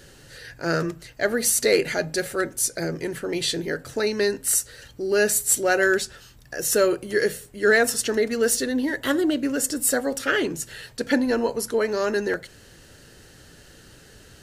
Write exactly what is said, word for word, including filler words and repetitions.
Um, every state had different um, information here, claimants, lists, letters. So your, if your ancestor may be listed in here, and they may be listed several times, depending on what was going on in their